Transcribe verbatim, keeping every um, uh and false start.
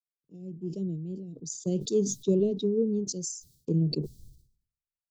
Ay, dígame, Mela, ¿sabe que yo la ayudo mientras en lo que